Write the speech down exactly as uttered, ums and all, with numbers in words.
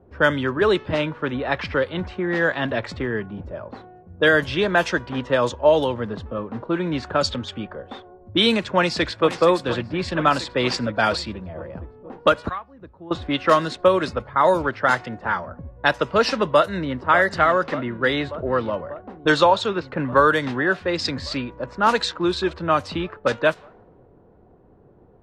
trim, you're really paying for the extra interior and exterior details. There are geometric details all over this boat, including these custom speakers. Being a twenty-six foot boat, there's a decent amount of space in the bow seating area. But probably the coolest feature on this boat is the power retracting tower. At the push of a button, the entire tower can be raised or lowered. There's also this converting rear-facing seat that's not exclusive to Nautique, but definitely